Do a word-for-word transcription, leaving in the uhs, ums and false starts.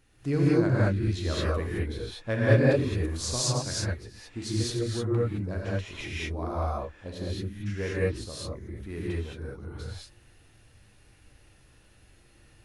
The only man who is yellow fingers and meditative soft-accented, his lips working that agitation while, as if he dreaded something, feared the worst.